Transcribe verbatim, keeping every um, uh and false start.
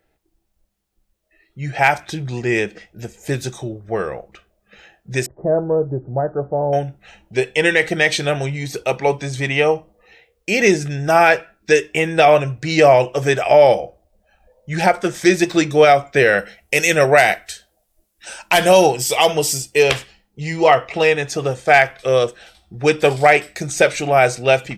You have to live the physical world. This camera, this microphone, the internet connection I'm going to use to upload this video, it is not the end all and be all of it all. You have to physically go out there and interact. I know it's almost as if you are playing into the fact of with the right conceptualized left people